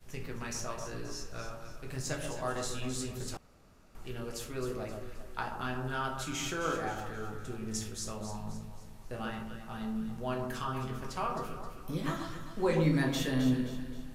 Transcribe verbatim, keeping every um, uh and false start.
think of myself as uh, a conceptual artist using photography. You know, it's really like, I, I'm not too sure after doing this for so long that I'm, I'm one kind of photographer. Yeah, when you mentioned